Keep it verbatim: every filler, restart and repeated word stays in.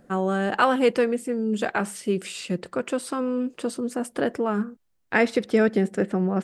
Ale, ale hej, to je myslím, že asi všetko, čo som, čo som sa stretla. A ešte v tehotenstve som vlastne